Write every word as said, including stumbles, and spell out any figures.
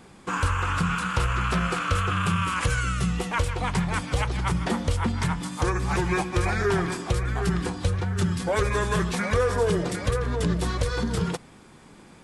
Baila la chileno.